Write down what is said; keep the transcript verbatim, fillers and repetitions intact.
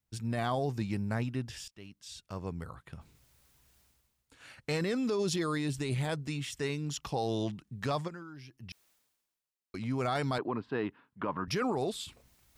is now the United States of America. And in those areas, they had these things called governors. You and I might want to say governor generals,